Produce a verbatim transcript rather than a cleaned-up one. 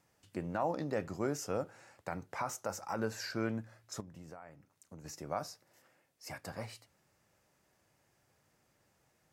genau in der Größe, dann passt das alles schön zum Design. Und wisst ihr was? Sie hatte recht.